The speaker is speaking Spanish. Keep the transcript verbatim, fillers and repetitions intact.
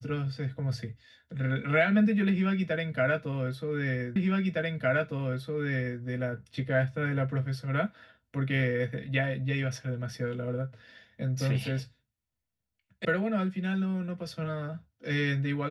Otros es como si re- realmente yo les iba a quitar en cara todo eso de les iba a quitar en cara todo eso de, de la chica esta de la profesora porque ya, ya iba a ser demasiado, la verdad. Sí. Entonces, pero bueno, al final no, no pasó nada. Eh, de igual